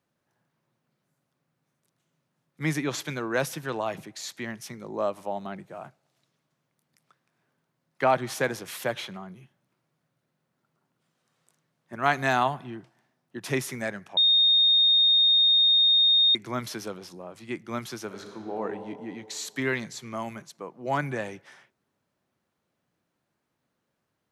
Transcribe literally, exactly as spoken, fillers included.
It means that you'll spend the rest of your life experiencing the love of Almighty God. God who set his affection on you. And right now, you, you're tasting that in part. You get glimpses of his love. You get glimpses of his glory. You, you, you experience moments, but one day,